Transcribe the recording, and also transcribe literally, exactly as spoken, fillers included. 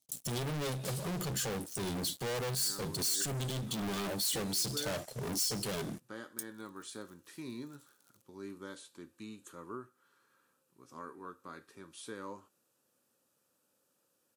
The Internet of Uncontrolled Things brought us a distributed denial of service attack once again. Batman number seventeen, I believe that's the B cover, with artwork by Tim Sale.